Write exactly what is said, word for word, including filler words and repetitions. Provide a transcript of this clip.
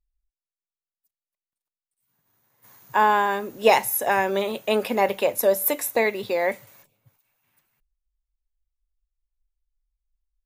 Um, yes, um, in, in Connecticut. So it's six thirty here.